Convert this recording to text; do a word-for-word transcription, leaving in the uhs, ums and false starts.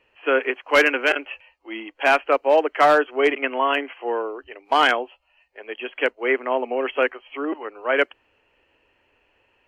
So it's quite an event. We passed up all the cars waiting in line for, you know, miles, and they just kept waving all the motorcycles through, and right up